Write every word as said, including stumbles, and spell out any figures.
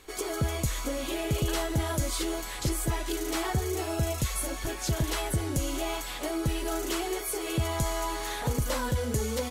Do it, but here you are now the truth, just like you never knew it. So put your hands in the air and we gon' give it to ya. I'm falling in love.